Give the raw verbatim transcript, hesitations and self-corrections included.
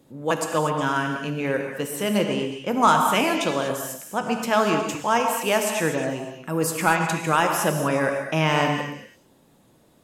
what's going on in your vicinity. In Los Angeles, let me tell you, twice yesterday, I was trying to drive somewhere and